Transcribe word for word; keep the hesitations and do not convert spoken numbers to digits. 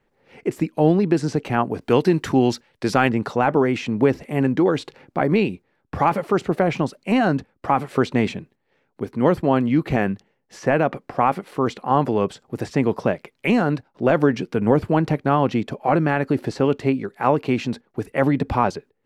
It's the only business account with built-in tools designed in collaboration with and endorsed by me, Profit First Professionals, and Profit First Nation. With North One, you can set up Profit First envelopes with a single click and leverage the North One technology to automatically facilitate your allocations with every deposit.